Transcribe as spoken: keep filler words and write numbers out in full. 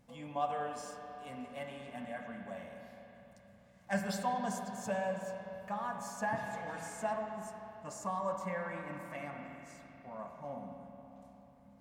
view mothers in any and every way. As the psalmist says, God sets or settles the solitary in families or a home.